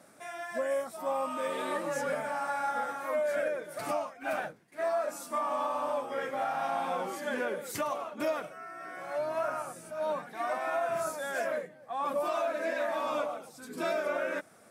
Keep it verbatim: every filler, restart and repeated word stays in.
We're from the East. Tottenham, get strong without you. Tottenham. I find it hard to do it.